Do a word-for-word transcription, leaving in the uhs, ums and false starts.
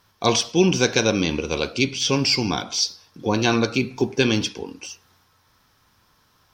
Els punts de cada membre de l'equip són sumats, guanyant l'equip que obté menys punts.